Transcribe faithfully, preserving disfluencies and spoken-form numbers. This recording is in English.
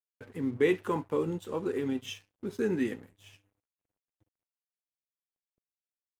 embed components of the image within the image.